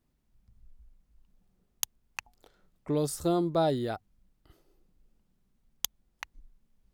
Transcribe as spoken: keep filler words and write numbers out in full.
Klosren baya